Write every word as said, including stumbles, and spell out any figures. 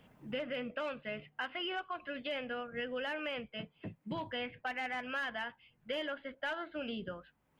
Desde entonces, ha seguido construyendo regularmente buques para la Armada de los Estados Unidos.